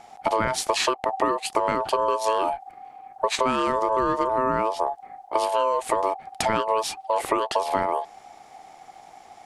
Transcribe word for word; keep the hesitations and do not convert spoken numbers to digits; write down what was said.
At last the ship approached the mountain Nazir, which lay on the northern horizon, as viewed from the Tigris Euphrates Valley.